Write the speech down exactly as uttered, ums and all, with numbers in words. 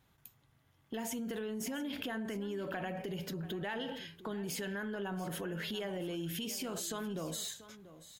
Las intervenciones que han tenido carácter estructural condicionando la morfología del edificio son dos.